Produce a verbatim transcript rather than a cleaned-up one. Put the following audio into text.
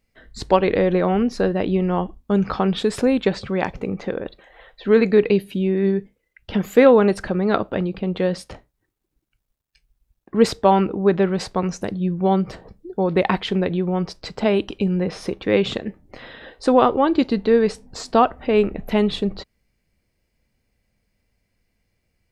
spot it early on so that you're not unconsciously just reacting to it. It's really good if you can feel when it's coming up and you can just respond with the response that you want or the action that you want to take in this situation. So what I want you to do is start paying attention to